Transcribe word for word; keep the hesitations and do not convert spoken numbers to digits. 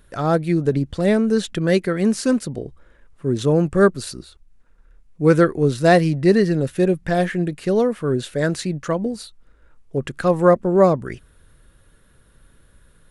argued that he planned this to make her insensible for his own purposes. Whether it was that he did it in a fit of passion to kill her for his fancied troubles, or to cover up a robbery.